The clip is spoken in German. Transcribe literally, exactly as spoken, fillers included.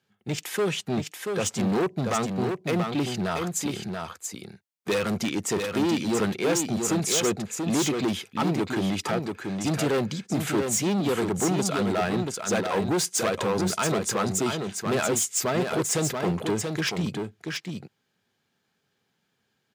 Nicht fürchten, nicht fürchten, dass die Notenbanken, dass die Notenbanken endlich, nachziehen. endlich nachziehen. Während die E Z B ihren ersten Zinsschritt lediglich angekündigt hat, sind die Renditen für zehnjährige Bundesanleihen seit August zweitausendeinundzwanzig mehr als zwei Prozentpunkte gestiegen.